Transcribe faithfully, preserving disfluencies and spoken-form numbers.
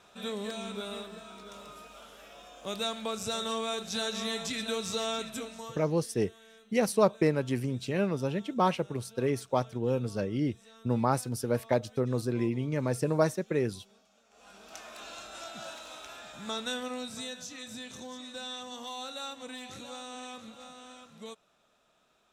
Para você. E a sua pena de vinte anos, a gente baixa para uns três, quatro anos aí. No máximo você vai ficar de tornozeleirinha, mas você não vai ser preso.